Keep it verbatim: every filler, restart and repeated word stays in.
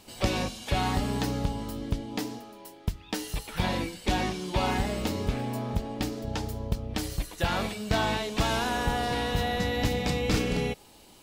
เปิดใจให้กันไว้จำได้ไหม